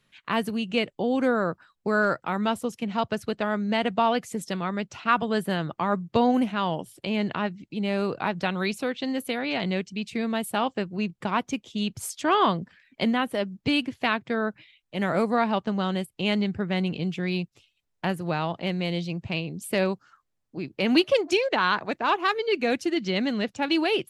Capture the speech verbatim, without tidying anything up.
As we get older, where our muscles can help us with our metabolic system, our metabolism, our bone health. And I've, you know, I've done research in this area. I know to be true of myself, if we've got to keep strong. And that's a big factor in our overall health and wellness and in preventing injury as well and managing pain. So we, and we can do that without having to go to the gym and lift heavy weights.